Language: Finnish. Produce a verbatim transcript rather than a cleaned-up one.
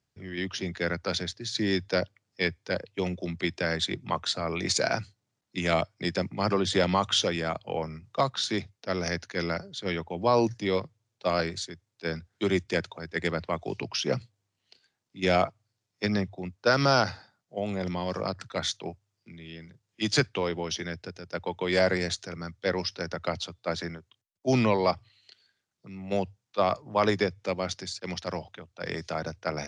hyvin yksinkertaisesti siitä, että jonkun pitäisi maksaa lisää. Ja niitä mahdollisia maksajia on kaksi tällä hetkellä. Se on joko valtio tai sitten yrittäjät, kun he tekevät vakuutuksia. Ja ennen kuin tämä ongelma on ratkaistu, niin itse toivoisin, että tätä koko järjestelmän perusteita katsottaisiin nyt kunnolla, mutta valitettavasti semmoista rohkeutta ei taida tällä